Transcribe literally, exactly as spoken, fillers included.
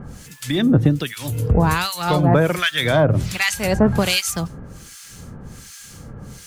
Bien me siento yo. Wow, wow. Con gracias. Verla llegar. Gracias, gracias por eso.